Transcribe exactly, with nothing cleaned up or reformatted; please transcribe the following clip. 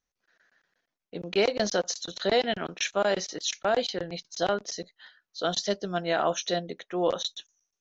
Im Gegensatz zu Tränen und Schweiß ist Speichel nicht salzig, sonst hätte man ja auch ständig Durst.